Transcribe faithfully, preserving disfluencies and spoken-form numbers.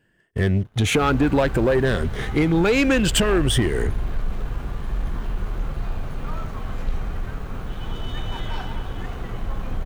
And Deshaun did like to lay down. In layman's terms here,